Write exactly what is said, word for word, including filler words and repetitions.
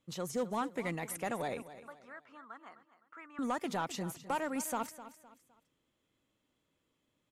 essentials you'll want for your next getaway. Like European linen, premium luggage options, buttery soft.